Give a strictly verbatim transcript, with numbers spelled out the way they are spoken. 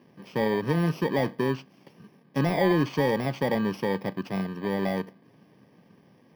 So hearing shit like this, and I always say, and I've said on this show a couple times, where like,